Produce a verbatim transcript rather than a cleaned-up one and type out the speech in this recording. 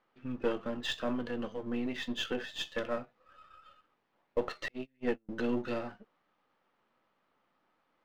Bürgern stammenden rumänischen Schriftsteller Octavian Goga